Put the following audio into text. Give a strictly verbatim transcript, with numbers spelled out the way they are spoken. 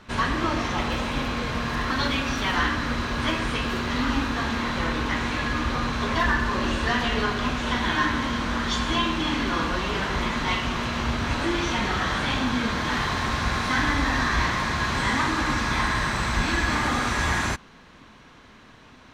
さん号車です。この電車は全席禁煙となっております。おタバコを吸われるお客様は喫煙ルームをご利用ください。普通車の発煙ルームはさん号車、なな号車、じゅうご号車。